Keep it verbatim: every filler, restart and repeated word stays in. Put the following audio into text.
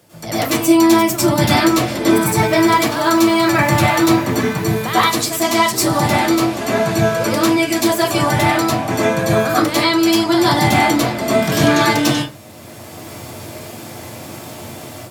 Everything nice to them. It's seven at the club, me and murder them. Bad chicks, I got two of them. Real niggas, just a few of them. Don't compare me with none of them. Keep my heat.